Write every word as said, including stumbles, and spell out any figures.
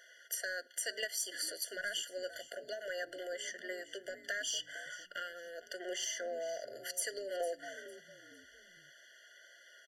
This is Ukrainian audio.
Це, це для всіх соцмереж велика проблема. Я думаю, що для Ютуба теж, тому що в цілому